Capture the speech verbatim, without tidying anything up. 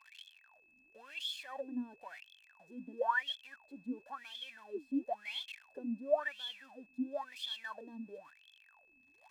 एह् शर्मनाक ऐ जे दलाल उच्च जोखम आह्ली मवेशी कन्नै कमजोर अबादी गी कि'यां नशाना बनांदे न।